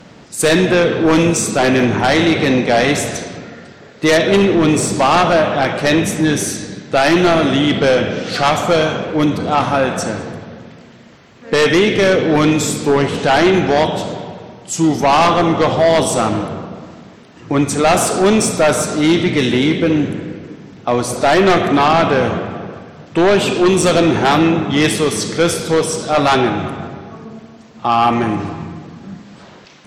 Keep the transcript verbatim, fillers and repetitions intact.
Sende uns deinen Heiligen Geist, der in uns wahre Erkenntnis deiner Liebe schaffe und erhalte. Bewege uns durch dein Wort zu wahrem Gehorsam und lass uns das ewige Leben aus deiner Gnade durch unseren Herrn Jesus Christus erlangen. Amen.